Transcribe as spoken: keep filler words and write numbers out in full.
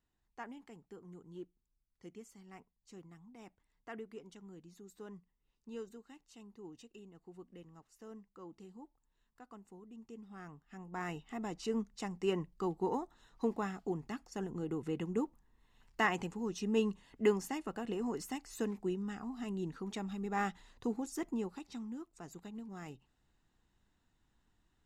tạo nên cảnh tượng nhộn nhịp. Thời tiết se lạnh, trời nắng đẹp, tạo điều kiện cho người đi du xuân. Nhiều du khách tranh thủ check-in ở khu vực đền Ngọc Sơn, cầu Thê Húc, các con phố Đinh Tiên Hoàng, Hàng Bài, Hai Bà Trưng, Tràng Tiền, cầu Gỗ hôm qua ùn tắc do lượng người đổ về đông đúc. Tại thành phố Hồ Chí Minh, đường sách và các lễ hội sách Xuân Quý Mão hai không hai ba thu hút rất nhiều khách trong nước và du khách nước ngoài.